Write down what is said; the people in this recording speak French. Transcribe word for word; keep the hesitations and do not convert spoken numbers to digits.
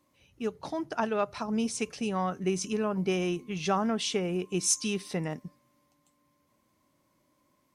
Il compte alors parmi ses clients les Irlandais John O'Shea et Steve Finnan.